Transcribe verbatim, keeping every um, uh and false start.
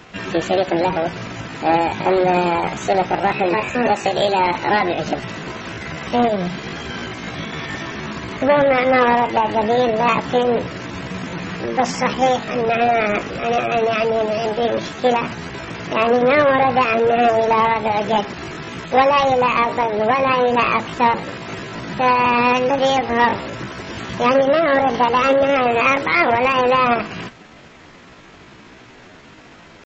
في شريط له أن صلة الرحم تصل إلى رابع جزء. إيه ما ما ورد دليل، لكن بالصحيح أن أنا يعني عندي مشكلة، يعني ما ورد أنها إلى رابع جد ولا إلى أقل ولا إلى أكثر، فالذي يظهر يعني ما ورد لأنها إلى أربعة ولا إلى